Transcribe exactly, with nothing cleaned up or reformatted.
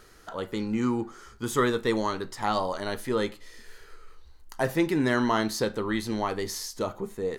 Like, they knew the story that they wanted to tell, and I feel like, I think in their mindset, the reason why they stuck with it